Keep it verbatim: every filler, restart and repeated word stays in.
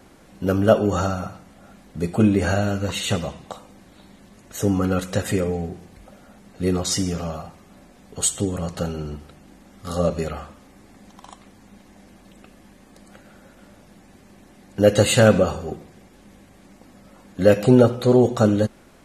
نملأها بكل هذا الشبق ثم نرتفع لنصير أسطورة غابرة. نتشابه، لكن الطرق التي